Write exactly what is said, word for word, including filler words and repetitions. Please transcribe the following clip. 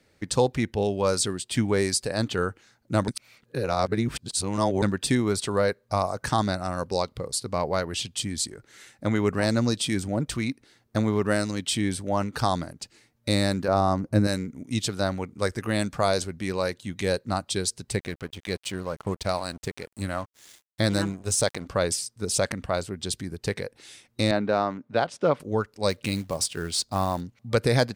we told people was there was two ways to enter. Number number two is to write uh, a comment on our blog post about why we should choose you. And we would randomly choose one tweet, and we would randomly choose one comment. And um, and then each of them would, like, the grand prize would be like, you get not just the ticket, but you get your like hotel and ticket, you know. And then yeah. the second prize, the second prize would just be the ticket. And um, that stuff worked like gangbusters. Um, but they had to